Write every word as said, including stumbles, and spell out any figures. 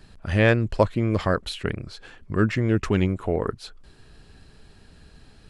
a hand plucking the harp strings, merging their twinning chords.